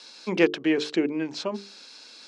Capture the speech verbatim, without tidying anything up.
get to be a student in some.